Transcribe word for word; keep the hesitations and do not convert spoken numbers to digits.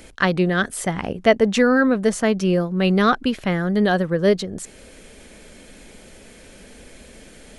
I do not say that the germ of this ideal may not be found in other religions.